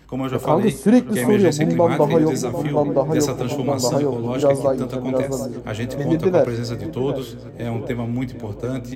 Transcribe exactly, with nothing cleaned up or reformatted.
Como eu já falei, que a emergência climática e o desafio dessa transformação ecológica que tanto acontece. A gente conta com a presença de todos, é um tema muito importante